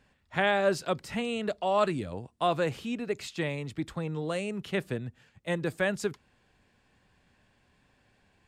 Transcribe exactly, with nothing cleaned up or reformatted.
has obtained audio of a heated exchange between Lane Kiffin and defensive